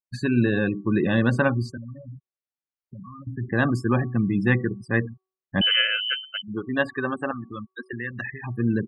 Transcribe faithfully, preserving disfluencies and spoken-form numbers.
نفس الكلية يعني مثلا في الثانوية كان آه نفس الكلام، بس الواحد كان بيذاكر في ساعتها يعني. بيبقى في ناس كده مثلا بتبقى من الناس اللي هي الدحيحة في ال-